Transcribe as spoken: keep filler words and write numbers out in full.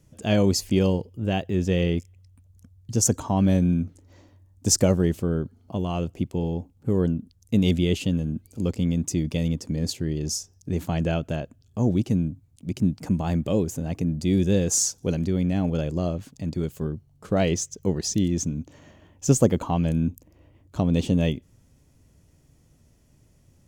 I always feel that is a just a common discovery for a lot of people who are in, in aviation and looking into getting into ministry is they find out that, oh, we can we can combine both, and I can do this, what I'm doing now, what I love, and do it for Christ overseas. And it's just like a common combination. I